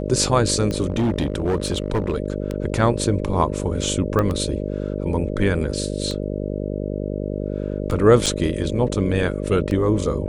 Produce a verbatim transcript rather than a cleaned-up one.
This high sense of duty towards his public accounts in part for his supremacy among pianists. Paderewski is not a mere virtuoso,